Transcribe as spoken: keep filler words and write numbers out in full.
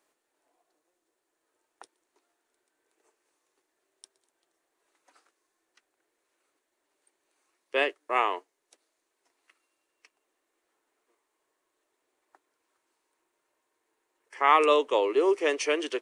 Background. Car logo. You can change the